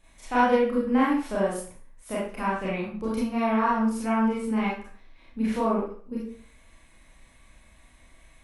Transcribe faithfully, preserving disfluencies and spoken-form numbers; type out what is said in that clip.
"Father, good night first," said Catherine, putting her arms round his neck, before, with